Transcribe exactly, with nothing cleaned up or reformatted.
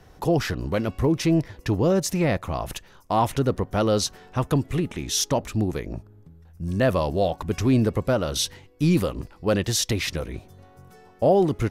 Caution when approaching towards the aircraft after the propellers have completely stopped moving. Never walk between the propellers, even when it is stationary. All the